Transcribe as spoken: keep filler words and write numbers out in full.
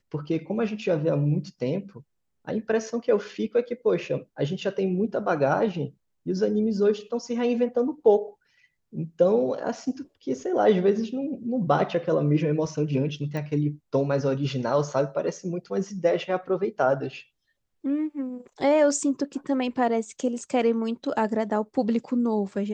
Porque como a gente já vê há muito tempo, a impressão que eu fico é que, poxa, a gente já tem muita bagagem e os animes hoje estão se reinventando um pouco. Então, eu sinto que, sei lá, às vezes não, não bate aquela mesma emoção de antes, não tem aquele tom mais original, sabe? Parece muito umas ideias reaproveitadas. Uhum. É, eu sinto que também parece que eles querem muito agradar o público novo.